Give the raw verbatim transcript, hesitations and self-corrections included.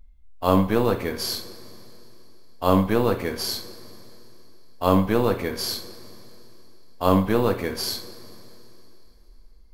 umbilicus, umbilicus, umbilicus, umbilicus.